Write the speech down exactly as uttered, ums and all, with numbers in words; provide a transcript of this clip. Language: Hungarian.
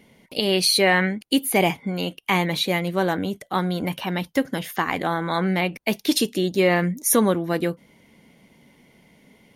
És um, itt szeretnék elmesélni valamit, ami nekem egy tök nagy fájdalmam, meg egy kicsit így um, szomorú vagyok.